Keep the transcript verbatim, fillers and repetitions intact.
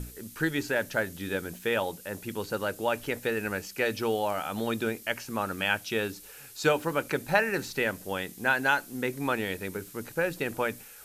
previously I've tried to do them and failed, and people said like, well, I can't fit it into my schedule, or I'm only doing X amount of matches. So from a competitive standpoint, not not making money or anything, but from a competitive standpoint,